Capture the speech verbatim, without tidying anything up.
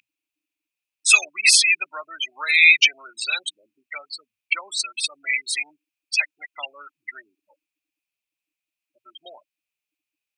So we see the brothers' rage and resentment because of Joseph's amazing Technicolor dream. But there's more.